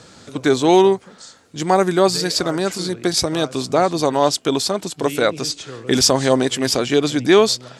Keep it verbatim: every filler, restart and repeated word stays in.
o tesouro de maravilhosos ensinamentos e pensamentos dados a nós pelos santos profetas. Eles são realmente mensageiros de Deus